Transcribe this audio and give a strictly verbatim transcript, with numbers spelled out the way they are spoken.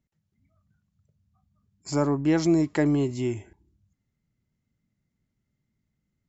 зарубежные комедии